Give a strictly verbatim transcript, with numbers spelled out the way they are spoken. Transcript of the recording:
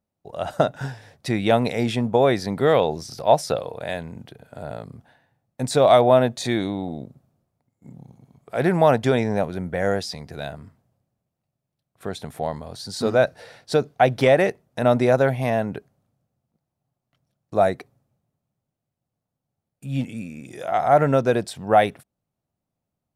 to young Asian boys and girls also. And um, and so I wanted to, I didn't want to do anything that was embarrassing to them, first and foremost. And so mm. that, so I get it. And on the other hand, like, you, I don't know that it's right